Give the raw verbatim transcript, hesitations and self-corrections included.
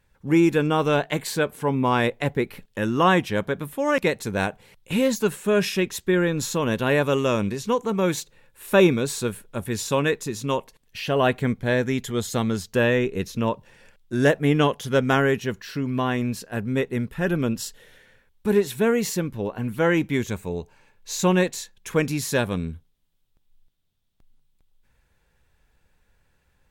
read another excerpt from my epic Elijah, but before I get to that, here's the first Shakespearean sonnet I ever learned. It's not the most famous of, of his sonnets. It's not, "Shall I compare thee to a summer's day?" It's not, "Let me not to the marriage of true minds admit impediments." But it's very simple and very beautiful. Sonnet twenty-seven.